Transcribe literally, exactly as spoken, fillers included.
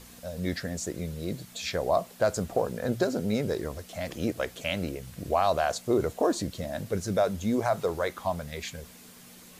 uh, nutrients that you need to show up. That's important. And it doesn't mean that you like, can't eat like candy and wild ass food. Of course you can, but it's about, do you have the right combination of